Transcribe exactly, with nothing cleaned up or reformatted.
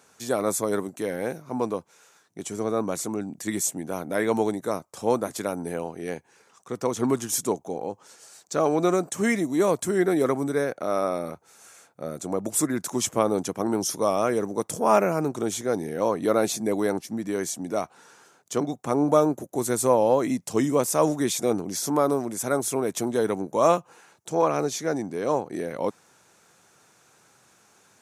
지지 않아서 여러분께 한 번 더 죄송하다는 말씀을 드리겠습니다. 나이가 먹으니까 더 낫질 않네요. 예. 그렇다고 젊어질 수도 없고. 자, 오늘은 토요일이고요. 토요일은 여러분들의 아, 아, 정말 목소리를 듣고 싶어하는 저 박명수가 여러분과 통화를 하는 그런 시간이에요. 열한 시 내 고향 준비되어 있습니다. 전국 방방 곳곳에서 이 더위와 싸우고 계시는 우리 수많은 우리 사랑스러운 애청자 여러분과 통화를 하는 시간인데요. 예. 어,